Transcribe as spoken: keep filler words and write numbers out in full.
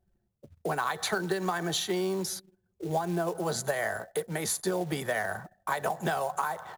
When I turned in my machines, OneNote was there. It may still be there. I don't know. I